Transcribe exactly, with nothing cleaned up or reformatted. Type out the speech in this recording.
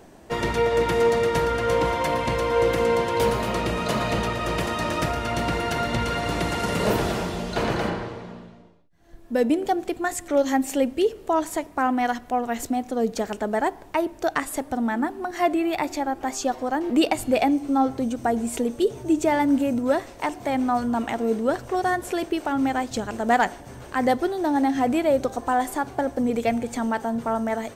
Babin Kamtibmas Kelurahan Selipi, Polsek Palmerah Polres Metro Jakarta Barat, Aibtu Asep Permana menghadiri acara tasyakuran di S D N nol tujuh Pagi Selipi di Jalan G dua R T nol enam R W dua Kelurahan Selipi Palmerah Jakarta Barat. Adapun undangan yang hadir yaitu Kepala Satpel Pendidikan Kecamatan Palmerah